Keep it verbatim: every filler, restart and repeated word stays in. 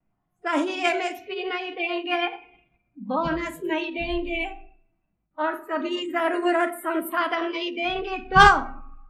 सही एमएसपी नहीं देंगे, बोनस नहीं देंगे और सभी जरूरत संसाधन नहीं देंगे तो